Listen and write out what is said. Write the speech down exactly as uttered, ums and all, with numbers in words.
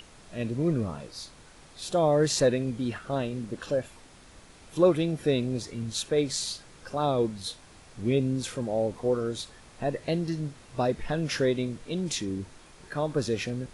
and moonrise, stars setting behind the cliff, floating things in space, clouds, winds from all quarters, had ended by penetrating into the composition